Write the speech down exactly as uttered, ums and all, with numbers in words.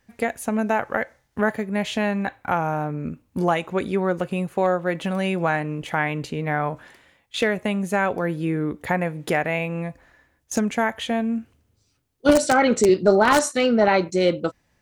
get some of that re- recognition, um, like what you were looking for originally when trying to, you know, share things out? Were you kind of getting some traction? We're starting to. The last thing that I did before